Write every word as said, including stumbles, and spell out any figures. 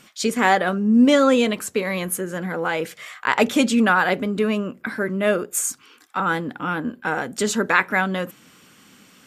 She's had a million experiences in her life. I, I kid you not. I've been doing her notes on, on uh, just her background notes.